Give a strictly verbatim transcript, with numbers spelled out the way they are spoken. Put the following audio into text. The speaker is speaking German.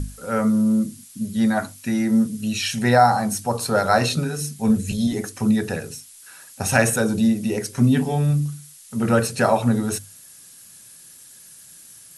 ähm, je nachdem, wie schwer ein Spot zu erreichen ist und wie exponiert der ist. Das heißt also, die, die Exponierung bedeutet ja auch eine gewisse